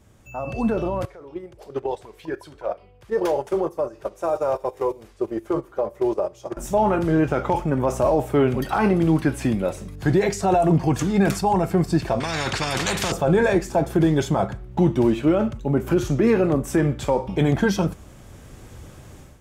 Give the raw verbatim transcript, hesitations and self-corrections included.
haben unter dreihundert Kalorien und du brauchst nur vier Zutaten. Wir brauchen fünfundzwanzig Gramm Zarthaferflocken sowie fünf Gramm Flohsamenschalen. zweihundert Milliliter kochendem Wasser auffüllen und eine Minute ziehen lassen. Für die Extraladung Proteine zweihundertfünfzig Gramm Magerquark und etwas Vanilleextrakt für den Geschmack. Gut durchrühren und mit frischen Beeren und Zimt toppen. In den Kühlschrank